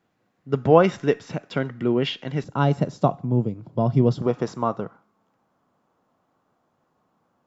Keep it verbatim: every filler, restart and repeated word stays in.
The boy's lips had turned bluish and his eyes had stopped moving while he was with his mother.